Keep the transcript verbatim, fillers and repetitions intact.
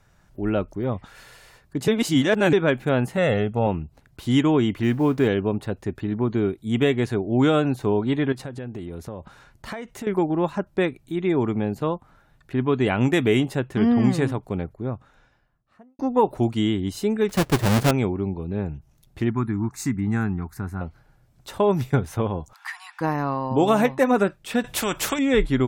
올랐고요. 그 첼비씨 이란날에 발표한 새 앨범 비로 이 빌보드 앨범 차트 빌보드 이백에서 오 연속 일 위를 차지한 데 이어서 타이틀곡으로 핫백 일 위에 오르면서 빌보드 양대 메인 차트를 음. 동시에 석권했고요. 한국어 곡이 이 싱글 차트 정상에 오른 거는 빌보드 육십이 년 역사상 처음이어서 그러니까요. 뭐가 할 때마다 최초 초유의 기록